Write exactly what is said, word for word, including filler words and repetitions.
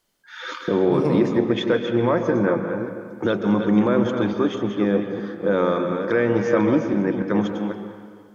Вот. Если почитать внимательно, да, то мы понимаем, что источники э, крайне сомнительные, потому что